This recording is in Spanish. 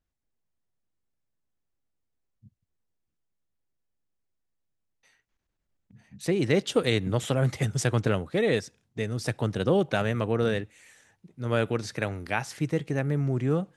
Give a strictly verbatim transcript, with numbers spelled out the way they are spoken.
Sí, de hecho, eh, no solamente denuncias contra las mujeres, denuncias contra todo. También me acuerdo del, no me acuerdo si era un gasfitter que también murió